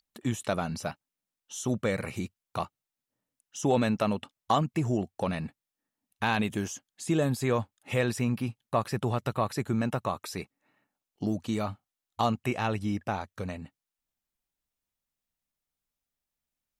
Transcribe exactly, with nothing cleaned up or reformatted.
ystävänsä, Superhikka. Suomentanut Antti Hulkkonen. Äänitys Silensio, Helsinki kaksituhattakaksikymmentäkaksi. Lukija Antti L J Pääkkönen.